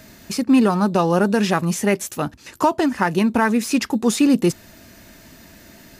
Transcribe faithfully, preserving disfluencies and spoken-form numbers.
десет милиона долара държавни средства. Копенхаген прави всичко по силите